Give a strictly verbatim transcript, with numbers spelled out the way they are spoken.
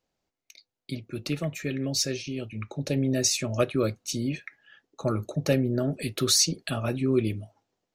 Il peut éventuellement s'agir d'une contamination radioactive quand le contaminant est aussi un radioélément.